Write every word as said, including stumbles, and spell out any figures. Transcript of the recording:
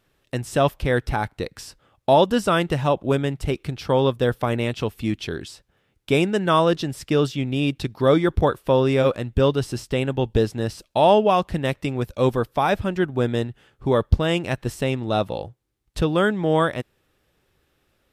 and self-care tactics, all designed to help women take control of their financial futures. Gain the knowledge and skills you need to grow your portfolio and build a sustainable business, all while connecting with over five hundred women who are playing at the same level. To learn more and